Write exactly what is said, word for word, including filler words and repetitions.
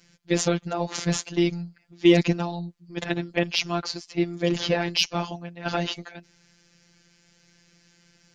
Wir sollten auch festlegen, wer genau mit einem Benchmark-System welche Einsparungen erreichen können.